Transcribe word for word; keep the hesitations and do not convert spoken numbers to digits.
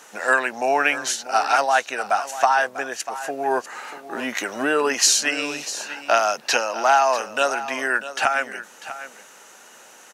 In the early mornings, uh, I like it about five minutes before, where you can really see uh, to allow another deer time to